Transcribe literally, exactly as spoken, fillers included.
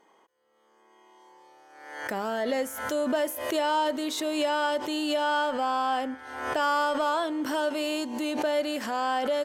कालस्तु बस्त्यादिषु याति यावान् तावान् भवेद्विपरिहार